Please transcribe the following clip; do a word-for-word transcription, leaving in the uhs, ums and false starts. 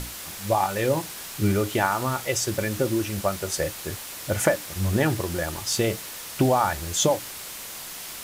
Valeo, lui lo chiama S trentadue cinquantasette. Perfetto, non è un problema. Se tu hai nel software